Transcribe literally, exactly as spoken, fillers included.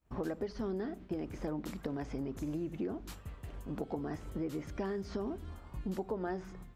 La persona tiene que estar un poquito más en equilibrio, un poco más de descanso, un poco más